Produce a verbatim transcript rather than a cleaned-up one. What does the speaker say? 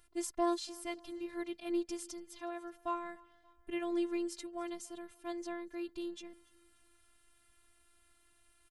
This bell, she said, can be heard at any distance, however far, but it only rings to warn us that our friends are in great danger.